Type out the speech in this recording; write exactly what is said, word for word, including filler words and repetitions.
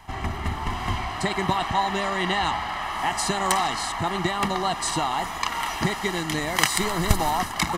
Taken by Palmieri now. At center ice. Coming down the left side. Pitkin in there to seal him off.